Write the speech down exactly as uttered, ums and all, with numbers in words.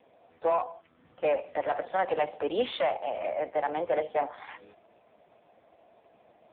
che per la persona che la esperisce è veramente Alessia